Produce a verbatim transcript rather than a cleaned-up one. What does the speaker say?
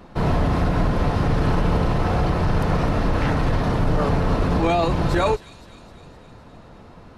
Well, Joe...